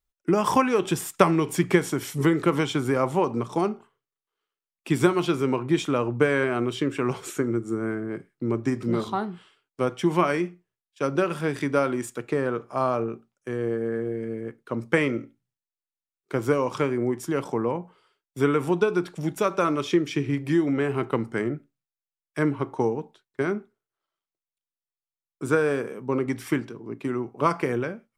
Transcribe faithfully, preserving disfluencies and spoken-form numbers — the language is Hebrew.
לא יכול להיות שסתם נוציא כסף ונקווה שזה יעבוד, נכון? כי זה מה שזה מרגיש להרבה אנשים שלא עושים את זה מדיד מאוד. נכון. והתשובה היא שהדרך היחידה להסתכל על אה, קמפיין כזה או אחר, אם הוא הצליח או לא, זה לבודד את קבוצת האנשים שהגיעו מהקמפיין, הם הקורט, כן? זה, בוא נגיד פילטר, זה כאילו רק אלה,